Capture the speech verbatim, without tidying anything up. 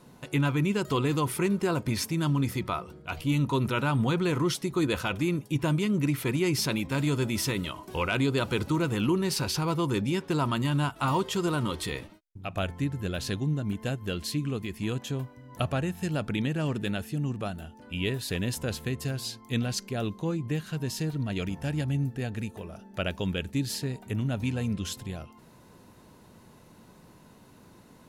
en Avenida Toledo frente a la piscina municipal. Aquí encontrará mueble rústico y de jardín y también grifería y sanitario de diseño. Horario de apertura de lunes a sábado de diez de la mañana a ocho de la noche. A partir de la segunda mitad del siglo dieciocho, aparece la primera ordenación urbana, y es en estas fechas en las que Alcoi deja de ser mayoritariamente agrícola para convertirse en una vila industrial.